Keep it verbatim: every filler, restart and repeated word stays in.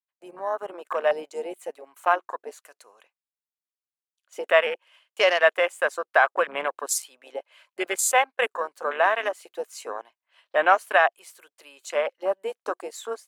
di muovermi con la leggerezza di un falco pescatore. Setare tiene la testa sott'acqua il meno possibile, deve sempre controllare la situazione. La nostra istruttrice le ha detto che il suo